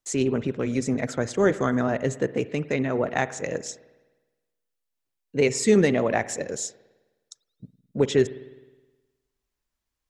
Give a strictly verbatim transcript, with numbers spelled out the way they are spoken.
see when people are using the X Y story formula is that they think they know what X is. They assume they know what X is, which is